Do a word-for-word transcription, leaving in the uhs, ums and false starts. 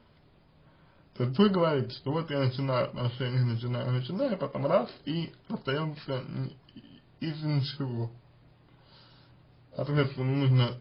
Тацуй говорит, что вот я начинаю отношения, начинаю, начинаю, потом раз, и остаемся из ничего. Соответственно, нужно